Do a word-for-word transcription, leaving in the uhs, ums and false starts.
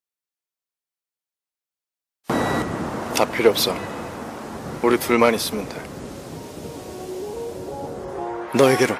다 필요 없어. 우리 둘만 있으면 돼. 너에게로.